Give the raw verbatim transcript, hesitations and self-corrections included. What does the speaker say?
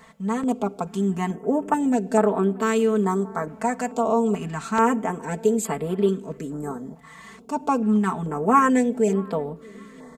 na napapakinggan upang magkaroon tayo ng pagkakataong mailahad ang ating sariling opinyon. Kapag naunawaan ang kwento,